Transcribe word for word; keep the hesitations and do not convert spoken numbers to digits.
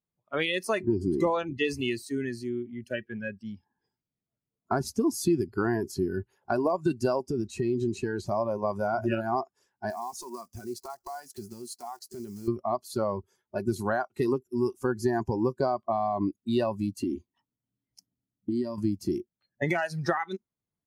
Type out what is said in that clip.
I mean, it's like Disney. Going Disney as soon as you, you type in that D. I still see the grants here. I love the Delta, the change in shares held. I love that. Yeah. And I, I also love penny stock buys because those stocks tend to move up. So like this wrap. Okay, look, look for example, look up um, E L V T. E L V T. And guys, I'm dropping